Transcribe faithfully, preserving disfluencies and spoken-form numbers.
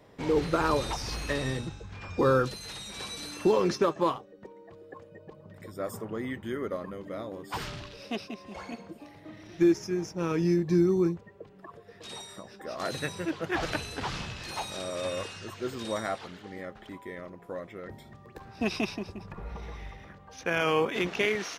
Novalis, and we're blowing stuff up. Because that's the way you do it on Novalis. This is how you do it. Oh god. uh, this, this is what happens when you have P K on a project. So, in case